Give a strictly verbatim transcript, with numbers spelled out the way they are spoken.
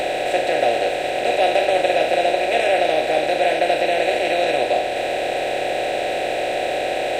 Set ഉണ്ടാവുന്നത്. ഇത് പന്ത്രണ്ട് വോട്ടിന് കത്തുന്നത് നമുക്ക് ഇങ്ങനെ ഒരെണ്ണം നോക്കാം. ഇതിപ്പോൾ രണ്ടെണ്ണത്തിനാണെങ്കിൽ ഇരുപത് രൂപ.